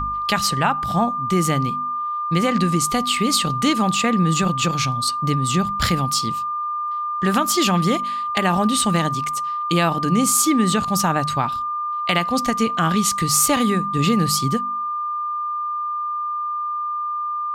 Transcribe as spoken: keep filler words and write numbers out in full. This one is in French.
car cela prend des années. Mais elle devait statuer sur d'éventuelles mesures d'urgence, des mesures préventives. Le vingt-six janvier, elle a rendu son verdict et a ordonné six mesures conservatoires. Elle a constaté un risque sérieux de génocide,